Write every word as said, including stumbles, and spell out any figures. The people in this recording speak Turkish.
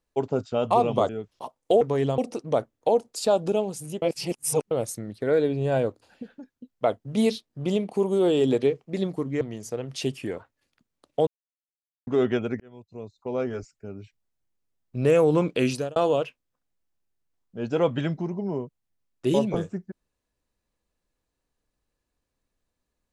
Orta çağ Abi drama bak yok. o bayılan orta, bak orta çağ draması diye bir şey söylemezsin bir kere. Öyle bir dünya yok. Bak bir bilim kurgu üyeleri bilim kurgu yapan bir insanım çekiyor. Bu ögeleri Game of Thrones. Kolay gelsin kardeşim. Ne oğlum ejderha var Ejderha bilim kurgu mu? değil mi? Fantastik